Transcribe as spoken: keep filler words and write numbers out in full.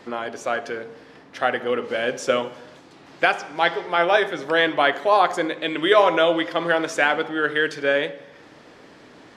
And I decide to try to go to bed. So that's my, my life is ran by clocks. And, and we all know we come here on the Sabbath. We were here today.